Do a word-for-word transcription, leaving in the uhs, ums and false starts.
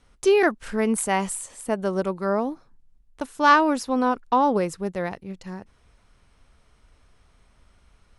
"Dear princess," said the little girl, "the flowers will not always wither at your touch."